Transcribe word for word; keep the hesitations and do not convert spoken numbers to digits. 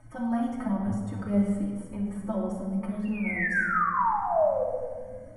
Some latecomers took their seats in the stalls on the curtain rows.